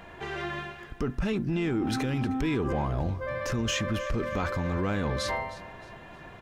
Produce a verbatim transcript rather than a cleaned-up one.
But Pape knew it was going to be a while till she was put back on the rails.